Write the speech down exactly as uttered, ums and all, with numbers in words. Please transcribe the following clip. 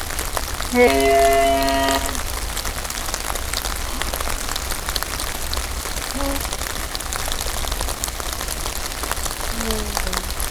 へえ。